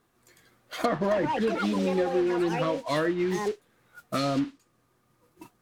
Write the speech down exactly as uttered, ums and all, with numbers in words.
All right, good evening, everyone, and how are you? Um,